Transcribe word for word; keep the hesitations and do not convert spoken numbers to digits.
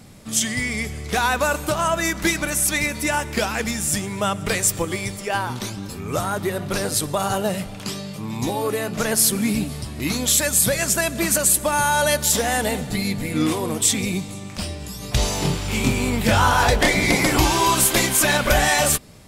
Či, kaj vrtovi bi brez svetja, kaj bi zima brez poletja, ladje brez obale, morje brez soli in še zvezde bi zaspale, če ne bi bilo noči. In kaj bi ustnice brez